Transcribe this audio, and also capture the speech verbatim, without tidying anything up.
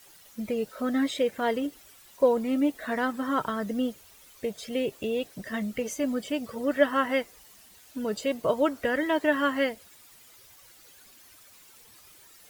देखो ना शेफाली, कोने में खड़ा वह आदमी पिछले एक घंटे से मुझे घूर रहा है। मुझे बहुत डर लग रहा है।